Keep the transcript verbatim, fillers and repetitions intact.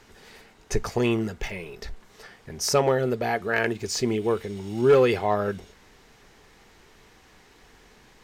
to clean the paint. And somewhere in the background, you can see me working really hard